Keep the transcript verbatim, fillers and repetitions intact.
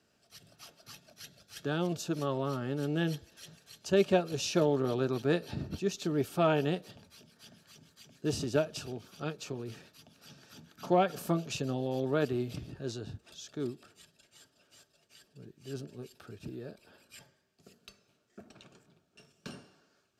down to my line, and then take out the shoulder a little bit just to refine it. This is actual, actually quite functional already as a scoop, but it doesn't look pretty yet.